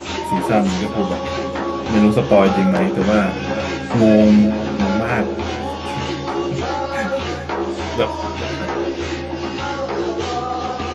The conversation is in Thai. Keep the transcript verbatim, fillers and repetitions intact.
ซีซั่นก็คือแบบไม่รู้สปอยจริงไหมแต่ว่างงงงมากแบบ